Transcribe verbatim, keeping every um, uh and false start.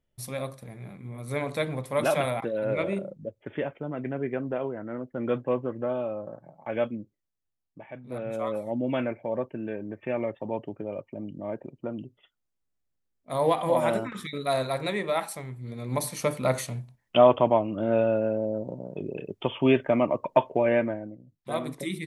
مصرية اكتر يعني، زي ما قلت لك ما لا بتفرجش بس على آه، اجنبي. بس في افلام اجنبي جامده قوي، يعني انا مثلا جاد فازر ده عجبني. بحب لا مش آه، عارف. عموما الحوارات اللي اللي فيها العصابات وكده، الافلام نوعيه الافلام دي. هو هو عادة اه. عشان الاجنبي يبقى احسن من المصري شوية في الاكشن. آه طبعا، آه التصوير كمان أق- اقوى ياما يعني، اه فاهم انت. بكتير.